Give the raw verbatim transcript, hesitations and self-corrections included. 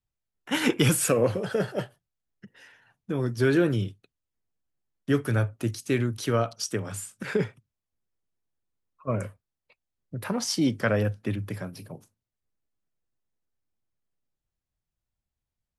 いや、そう。でも徐々に良くなってきてる気はしてます。はい。楽しいからやってるって感じかも。